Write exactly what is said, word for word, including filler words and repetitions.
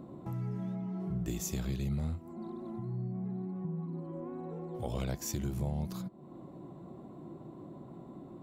Desserrez les mains. Relaxez le ventre.